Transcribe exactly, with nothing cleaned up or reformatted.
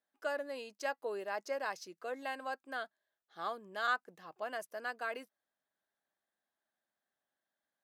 कर्नईच्या कोयराचे राशीकडल्यान वतना हांव नाक धांपनासतना गाडी